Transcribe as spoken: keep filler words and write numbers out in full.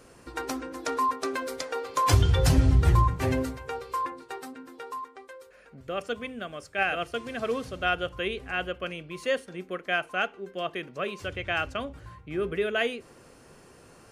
दर्शकबिन नमस्कार। दर्शकबिनहरू सदा जस्तै आज पनि विशेष रिपोर्टका साथ उपस्थित भइसकेका छौँ। यो भिडियोलाई